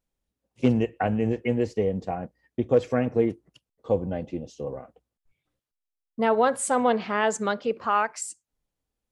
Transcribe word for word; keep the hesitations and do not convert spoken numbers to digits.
in, the, and in, in this day and time, because frankly, COVID nineteen is still around. Now, once someone has monkeypox,